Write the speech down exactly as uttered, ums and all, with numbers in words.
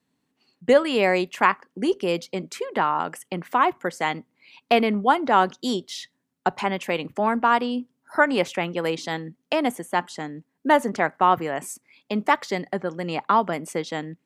Biliary tract leakage in two dogs in five percent, and in one dog each, a penetrating foreign body, hernia strangulation, intussusception, mesenteric volvulus, infection of the linea alba incision,